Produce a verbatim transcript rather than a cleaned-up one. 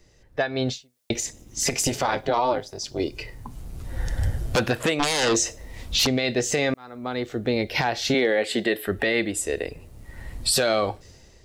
that means she makes sixty-five dollars this week. But the thing is, she made the same amount of money for being a cashier as she did for babysitting. So